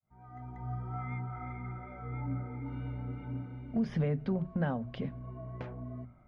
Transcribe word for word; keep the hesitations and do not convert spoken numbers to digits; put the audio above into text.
U svetu nauke.